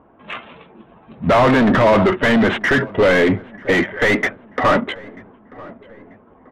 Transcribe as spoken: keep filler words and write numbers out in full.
Bowden called the famous trick play a fake punt.